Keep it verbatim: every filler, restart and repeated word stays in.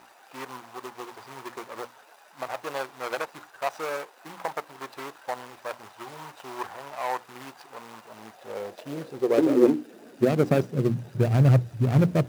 geben, wurde, wurde das hinentwickelt. Also man hat ja eine, eine relativ krasse Inkompatibilität von, ich weiß nicht, Zoom zu Hangout, Meet und, und äh, Teams und so weiter. Mhm. Ja, das heißt, also der eine hat die eine Plattform,